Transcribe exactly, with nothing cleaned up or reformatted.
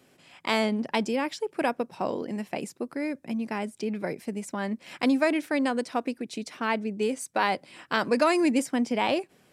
And I did actually put up a poll in the Facebook group, and you guys did vote for this one. And you voted for another topic which you tied with this, but um, we're going with this one today.